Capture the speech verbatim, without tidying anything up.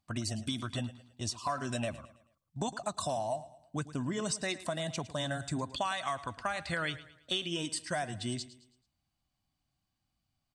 Properties in Beaverton is harder than ever. Book a call with the Real Estate Financial Planner to apply our proprietary eighty-eight strategies